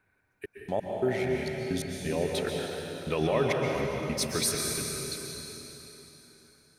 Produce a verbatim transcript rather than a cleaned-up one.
A small version is used in the altar, and a larger one needs persistence.